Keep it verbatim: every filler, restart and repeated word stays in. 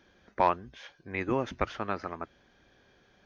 Ponts, ni dues persones a la mateixa